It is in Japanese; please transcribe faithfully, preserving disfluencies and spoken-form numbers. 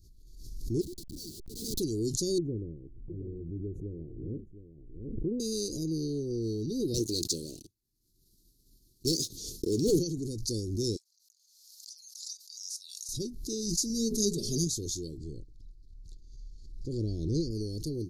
めっちゃに置いちゃうじゃない。あの、ビデオしながらね。これ、あのー、脳が悪くなっちゃうから。ね、脳が悪くなっちゃうんで、最低いちメーター以上離してほしいわけよ。だからね、あの、頭